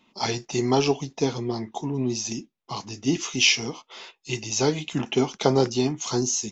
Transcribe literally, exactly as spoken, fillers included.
a été majoritairement colonisé par des défricheurs et des agriculteurs canadiens-français.